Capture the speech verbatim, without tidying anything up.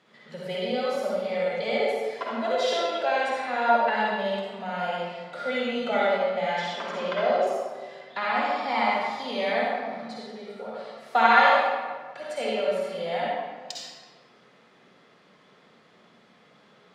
the video, so here it is. I'm going to show you guys how I make my creamy garlic mashed potatoes. I have here, one, two, three, four, five potatoes here.